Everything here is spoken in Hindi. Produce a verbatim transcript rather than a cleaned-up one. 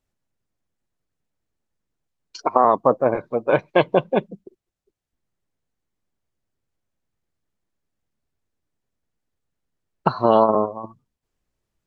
हाँ पता है पता है। हाँ